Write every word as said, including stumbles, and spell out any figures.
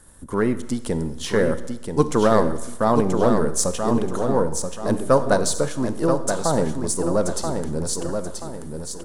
Grave Deacon in the chair Deacon looked around chair. with frowning looked wonder at such indecorum, and felt that especially ill-timed was the levity of the minister.